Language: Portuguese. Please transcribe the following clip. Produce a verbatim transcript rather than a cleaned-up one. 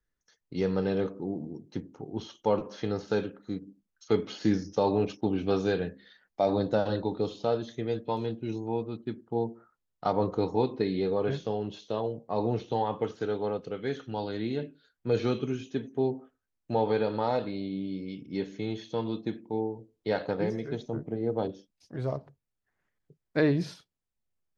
E a maneira, que o, tipo, o suporte financeiro que foi preciso de alguns clubes fazerem para aguentarem com aqueles estádios que eventualmente os levou do tipo à bancarrota e agora É. estão onde estão. Alguns estão a aparecer agora outra vez, como a Leiria, mas outros, tipo, como o Beira-Mar e, e afins, estão do tipo, e a Isso, Académica isso, estão por aí abaixo. exato. É isso.